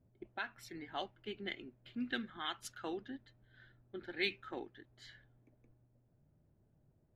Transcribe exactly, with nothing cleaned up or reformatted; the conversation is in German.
Die Bugs sind die Hauptgegner in Kingdom Hearts Coded und Recoded.